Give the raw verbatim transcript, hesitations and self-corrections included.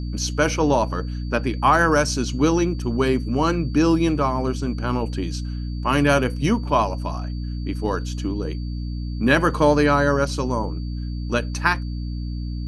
special offer that the I R S is willing to waive one billion dollars in penalties. Find out if you qualify before it's too late. Never call the I R S alone. Let tax